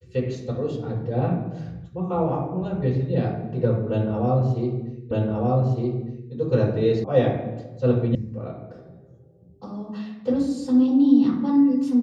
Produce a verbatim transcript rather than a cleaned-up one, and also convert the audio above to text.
Fix terus ada, cuma kalau aku mah biasanya ya tiga bulan awal sih bulan awal sih, itu gratis, apa ya, selebihnya Mbak. Oh, terus sama ini, aku kan